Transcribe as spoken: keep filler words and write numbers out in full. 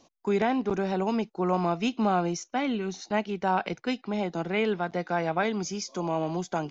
Kui rändur ühel hommikul oma Wigwamist väljus, nägi ta, et kõik mehed on relvadega ja valmis istuma oma mustangidel.